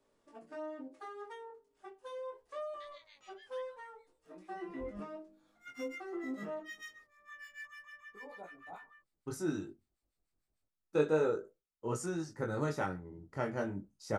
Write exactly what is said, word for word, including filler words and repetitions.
不是，对对，我是可能会想看看想